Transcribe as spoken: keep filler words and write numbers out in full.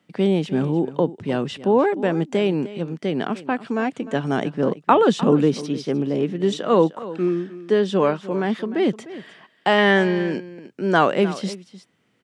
Ik weet niet eens meer hoe op jouw spoor. Ik ben meteen, ik heb meteen een afspraak gemaakt. Ik dacht, nou, ik wil alles holistisch in mijn leven. Dus ook de zorg voor mijn gebit. En nou, eventjes